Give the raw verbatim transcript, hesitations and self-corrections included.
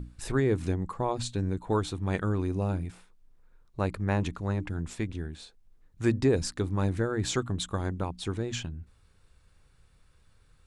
Three of them crossed in the course of my early life, like magic lantern figures, the disk of my very circumscribed observation.